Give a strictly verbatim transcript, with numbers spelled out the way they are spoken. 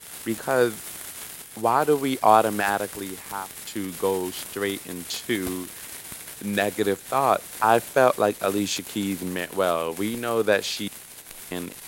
Because why do we automatically have to go straight into negative thoughts? I felt like Alicia Keys meant well. We know that she and